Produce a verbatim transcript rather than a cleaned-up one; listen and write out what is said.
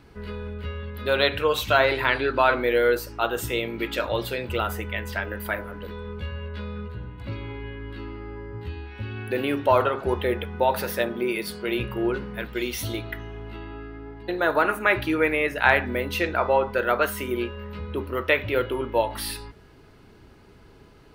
The retro style handlebar mirrors are the same, which are also in Classic and Standard five hundred. The new powder coated box assembly is pretty cool and pretty sleek. In my one of my Q and A's, I had mentioned about the rubber seal to protect your toolbox.